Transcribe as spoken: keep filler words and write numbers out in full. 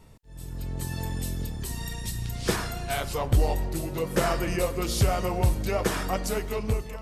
As I walk through the valley of the shadow of death, I take a look at